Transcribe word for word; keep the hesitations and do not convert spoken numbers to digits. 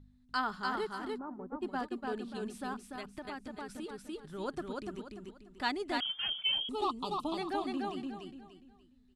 మొదటి భాగంలోని హింస రక్తపాతం చూసి రోత రోత పుట్టింది. కానీ అద్భుతంగా ఉండింది.